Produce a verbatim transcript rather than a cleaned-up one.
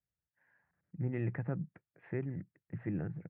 مين اللي كتب فيلم الفيل الأزرق؟